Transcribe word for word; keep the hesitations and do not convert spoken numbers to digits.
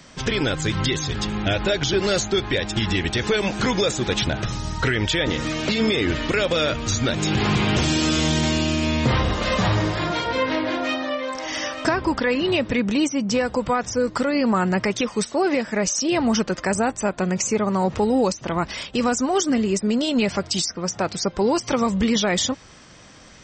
тринадцать десять, а также на сто пять и девять эф эм круглосуточно. Крымчане имеют право знать. Как Украине приблизить деоккупацию Крыма? На каких условиях Россия может отказаться от аннексированного полуострова? И возможно ли изменение фактического статуса полуострова в ближайшем